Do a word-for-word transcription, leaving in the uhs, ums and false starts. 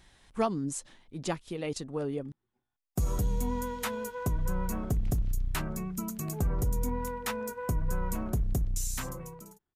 Rums, ejaculated William.